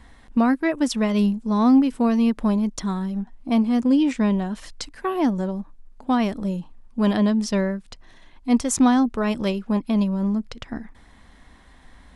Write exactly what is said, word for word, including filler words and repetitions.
Margaret was ready long before the appointed time, and had leisure enough to cry a little, quietly, when unobserved, and to smile brightly when anyone looked at her.